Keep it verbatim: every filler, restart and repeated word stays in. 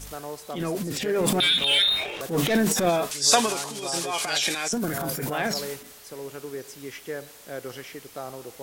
you know, materials. We'll get into some of the coolest stuff Ashkenazim when it comes to glass.